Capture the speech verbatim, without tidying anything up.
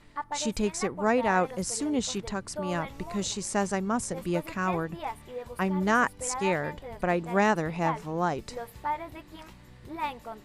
She takes it right out as soon as she tucks me up because she says I mustn't be a coward. I'm not scared, but I'd rather have the light.